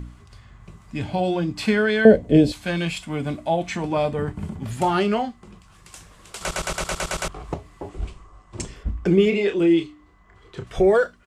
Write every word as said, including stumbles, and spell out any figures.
The whole interior is finished with an ultra leather vinyl. Immediately to port,